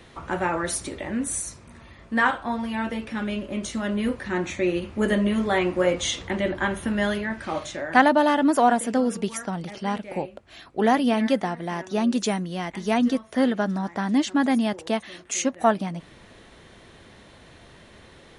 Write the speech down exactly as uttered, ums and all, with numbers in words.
of our students. Not only are they coming into a new country with a new language and an unfamiliar culture. Talabalarimiz orasida o'zbekistonliklar ko'p. Ular yangi davlat, yangi jamiyat, yangi til va notanish madaniyatga tushib qolgani